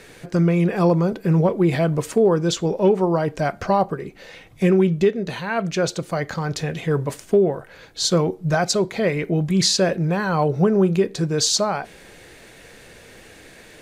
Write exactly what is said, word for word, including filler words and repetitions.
the main element and what we had before, this will overwrite that property. And we didn't have justify content here before, so that's okay. It will be set now when we get to this side.